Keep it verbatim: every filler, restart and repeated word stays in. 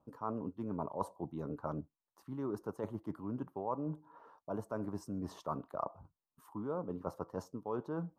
kann und Dinge mal ausprobieren kann. Twilio ist tatsächlich gegründet worden, weil es da einen gewissen Missstand gab. Früher, wenn ich was vertesten wollte,